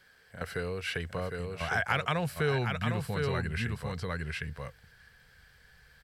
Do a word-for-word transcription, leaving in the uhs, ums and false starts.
I feel shape up. I, feel, you know, shape I, up. I, I don't feel I, I, beautiful, I don't feel until I get a beautiful shape until I get a shape up.